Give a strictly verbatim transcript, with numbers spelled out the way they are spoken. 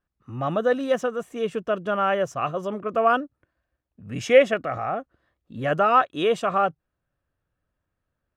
मम दलीयसदस्येषु तर्जनाय साहसं कृतवान्, विशेषतः यदा एषः